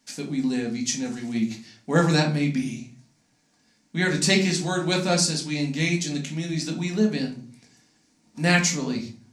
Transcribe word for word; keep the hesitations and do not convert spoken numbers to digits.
that we live each and every week, wherever that may be. We are to take his word with us as we engage in the communities that we live in, naturally,